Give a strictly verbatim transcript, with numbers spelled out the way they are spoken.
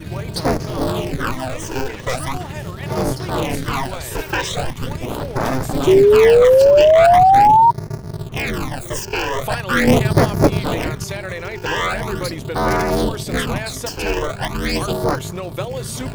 Way to go. Header into the sweep Finally, we cap off the evening on Saturday night. The moment everybody's been waiting for since last September. Our first Novelis Super